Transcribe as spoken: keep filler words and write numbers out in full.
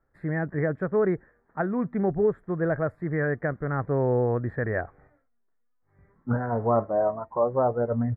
tantissimi altri calciatori all'ultimo posto della classifica del campionato di Serie A. Eh, guarda, è una cosa veramente